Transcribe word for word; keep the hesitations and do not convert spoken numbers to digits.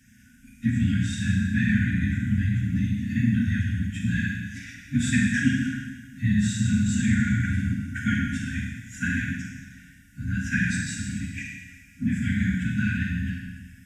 Det var very information from the end of the questionnaire. Your centric is uh, zero to twenty third, and the third is a switch. And if I go to that end,